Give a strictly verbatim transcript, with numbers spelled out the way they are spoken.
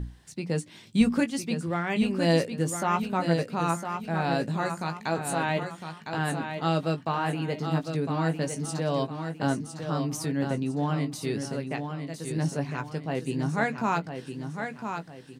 because you could just because be grinding the, just be the grinding soft cock the, or the cock, the, uh, the hard cock outside, uh, outside um, of a body that didn't have to do with an orifice and still um, come sooner than you wanted to. So like that, that doesn't necessarily have to apply to being a hard cock. Being a hard cock.